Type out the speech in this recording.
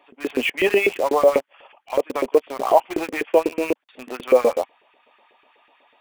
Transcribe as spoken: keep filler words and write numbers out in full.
ein bisschen schwierig, aber hat sich dann trotzdem auch wieder gefunden. Und das war